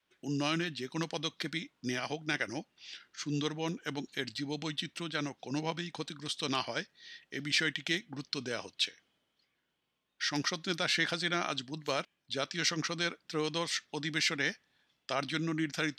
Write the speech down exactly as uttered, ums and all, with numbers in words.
উন্নয়নের যে কোনো পদক্ষেপই নেওয়া হোক না কেন সুন্দরবন এবং এর জীববৈচিত্র্য যেন কোনোভাবেই ক্ষতিগ্রস্ত না হয় এ বিষয়টিকে গুরুত্ব দেওয়া হচ্ছে। সংসদ নেতা শেখ হাসিনা আজ বুধবার জাতীয় সংসদের ত্রয়োদশ অধিবেশনে তার জন্য নির্ধারিত